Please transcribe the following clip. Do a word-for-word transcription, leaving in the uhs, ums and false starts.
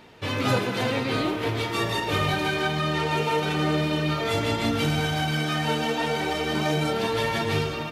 Ça t'a réveillé?